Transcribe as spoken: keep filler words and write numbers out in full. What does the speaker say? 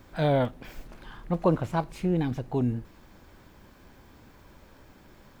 เอ่อรบกวนขอทราบชื่อนามสกุล